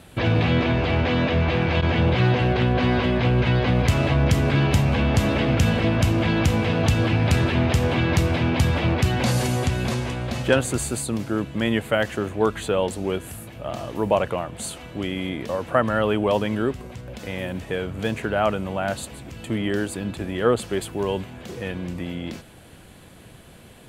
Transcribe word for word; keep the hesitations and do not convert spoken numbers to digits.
Genesis Systems Group manufactures work cells with uh, robotic arms. We are primarily a welding group and have ventured out in the last two years into the aerospace world in the